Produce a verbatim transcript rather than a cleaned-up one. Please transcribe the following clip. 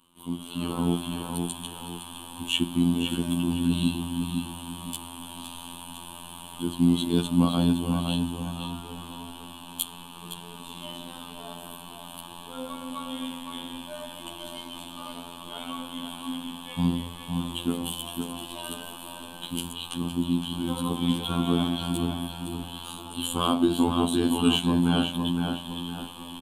Das muss erstmal rein sein. Und, und ja, ja, ich glaube, die ist auch nicht teilweise. Die Farbe ist auch noch sehr frisch, man merkt, man merkt, man merkt.